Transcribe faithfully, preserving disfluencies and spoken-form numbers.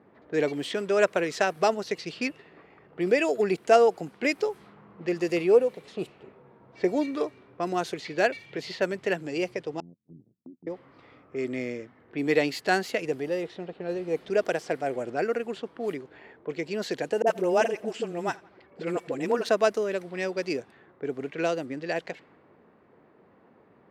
de la Comisión de Obras Paralizadas vamos a exigir, primero, un listado completo del deterioro que existe. Segundo, vamos a solicitar precisamente las medidas que tomamos en eh, primera instancia y también la Dirección Regional de Arquitectura para salvaguardar los recursos públicos, porque aquí no se trata de aprobar recursos nomás. Nosotros nos ponemos los zapatos de la comunidad educativa, pero por otro lado también de la arca.